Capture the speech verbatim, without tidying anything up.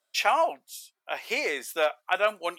chance hears that I don't want